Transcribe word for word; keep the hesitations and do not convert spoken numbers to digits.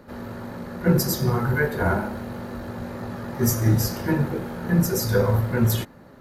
Princess Margareta is the twin sister of Prince Charles.